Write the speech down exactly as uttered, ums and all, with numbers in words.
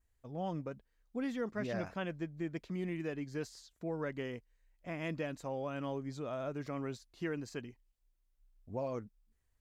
long, but what is your impression yeah. of kind of the, the, the community that exists for reggae and dancehall and all of these uh, other genres here in the city? Well,